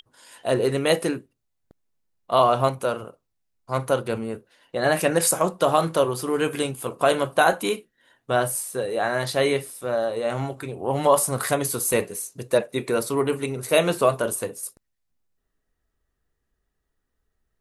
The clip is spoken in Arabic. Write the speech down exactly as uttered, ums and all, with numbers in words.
الانميات ال... اه هانتر. هانتر جميل. يعني انا كان نفسي احط هانتر وسولو ليفلينج في القائمه بتاعتي، بس يعني انا شايف آه، يعني هم ممكن يبقوا هم اصلا الخامس والسادس بالترتيب كده، سولو ليفلينج الخامس وهانتر السادس.